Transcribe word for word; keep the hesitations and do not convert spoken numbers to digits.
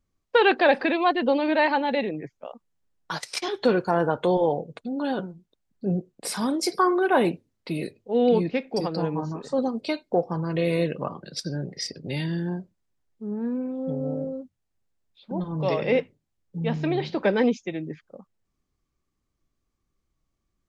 トルから車でどのぐらい離れるんですか？あ、シアトルからだと、どんぐらい、うん、さんじかんぐらいっておおー、言っ結構てたかな。離れますね。そうだ、結構離れるはするんですよね。うそーん。う。そっか。なんで、え、う休みの日ん、とか何してるんですか？